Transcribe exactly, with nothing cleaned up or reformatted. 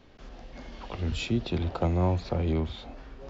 включи телеканал союз